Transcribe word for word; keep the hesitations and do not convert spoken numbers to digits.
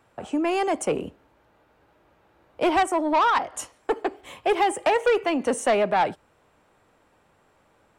humanity. It has a lot. It has everything to say about